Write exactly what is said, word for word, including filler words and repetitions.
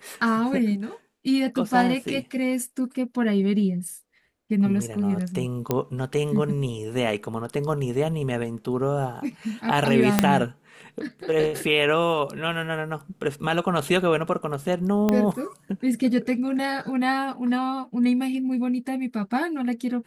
Ah, bueno. ¿Y de tu Cosas padre qué así. crees tú que por ahí verías? Que no lo Mira, no escogieras más. tengo, no tengo ni idea. Y como no tengo ni idea, ni me aventuro a, A, a a indagar, revisar. Prefiero. No, no, no, no, no. Pref- Malo conocido que bueno por conocer. No. ¿cierto? Es que yo tengo una, una, una, una imagen muy bonita de mi papá, no la quiero